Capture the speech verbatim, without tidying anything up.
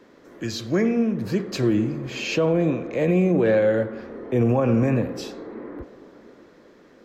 Is Winged Victory showing anywhere in one minute?